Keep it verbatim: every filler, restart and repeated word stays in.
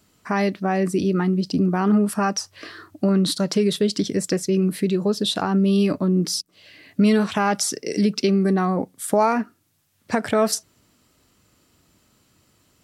weil sie eben einen wichtigen Bahnhof hat und strategisch wichtig ist, deswegen für die russische Armee. Und Mirnograd liegt eben genau vor Pokrovsk.